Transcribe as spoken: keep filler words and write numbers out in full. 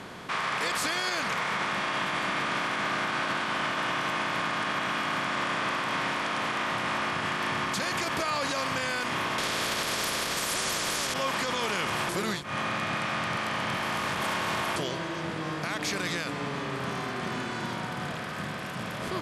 It's in! Take a bow, young man. Locomotive. Full action again.